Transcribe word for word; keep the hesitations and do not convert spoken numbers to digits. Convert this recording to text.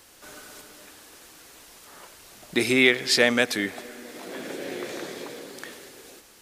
De Heer zij met u.